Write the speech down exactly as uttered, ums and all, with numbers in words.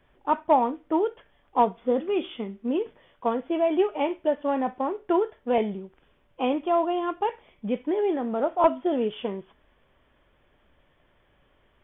upon tooth observation, means कौन सी value, n plus one upon tooth value. n क्या होगा यहाँ पर, जितने भी नंबर ऑफ ऑब्जर्वेशंस।